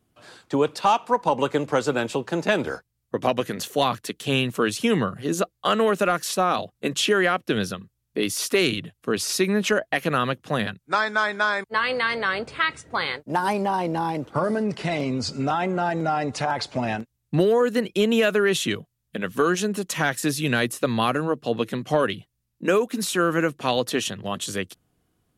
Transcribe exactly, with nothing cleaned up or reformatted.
to a top Republican presidential contender. Republicans flocked to Kaine for his humor, his unorthodox style, and cheery optimism. They stayed for his signature economic plan. nine nine nine. nine nine nine tax plan. nine nine nine. Herman Caine's nine nine nine tax plan. More than any other issue, an aversion to taxes unites the modern Republican Party. No conservative politician launches a